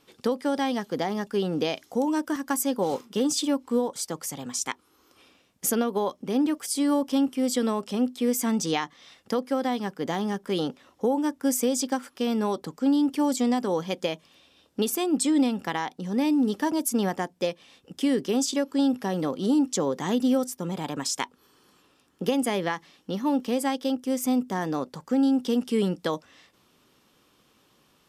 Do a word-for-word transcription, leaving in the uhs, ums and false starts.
東京大学大学院で工学博士号原子力を取得されました。その後、電力中央研究所の研究参事や東京大学大学院法学政治学系の特任教授などを経て、にせんじゅうねんからよねんにかげつにわたって旧原子力委員会の委員長代理を務められました。現在は日本経済研究センターの特任研究員と